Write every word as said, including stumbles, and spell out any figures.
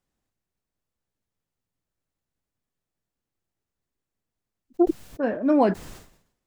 对，那我